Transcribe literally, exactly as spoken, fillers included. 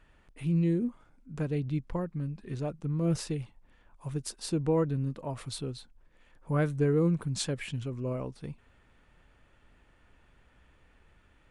He knew that a department is at the mercy of its subordinate officers, who have their own conceptions of loyalty.